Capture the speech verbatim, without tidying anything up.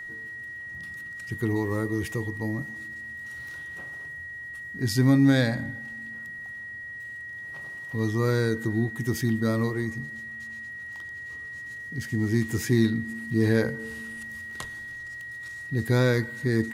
जिक्र हो रहा है गुज़िश्ता खुतबों में। इस ज़िमन में ग़ज़वा तबूक की तफ़सील बयान हो रही थी। इसकी मज़ीद तफ़सील ये है, लिखा है कि